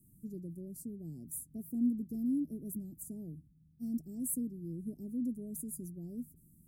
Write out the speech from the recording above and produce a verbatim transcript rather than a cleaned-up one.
to divorce your wives, but from the beginning it was not so. And I say to you, whoever divorces his wife